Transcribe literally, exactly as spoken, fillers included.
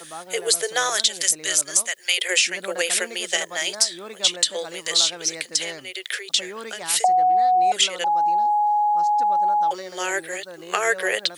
It was the knowledge of this business that made her shrink away from me that night when she told me that she was a contaminated creature, unfit. She had a... Oh, Margaret, Margaret,